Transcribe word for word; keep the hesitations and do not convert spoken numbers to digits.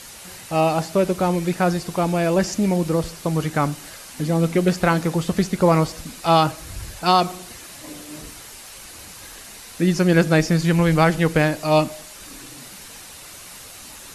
A z toho je to, kam vychází z taková moje lesní moudrost, tomu říkám. Takže mám taky obě stránky, takovou sofistikovanost. A, a lidi, co mě neznají, si myslím, že mluvím vážně úplně. A,